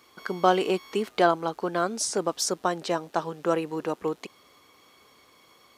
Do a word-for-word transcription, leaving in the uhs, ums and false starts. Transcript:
kembali aktif dalam lakonan sebab sepanjang tahun dua ribu dua puluh tiga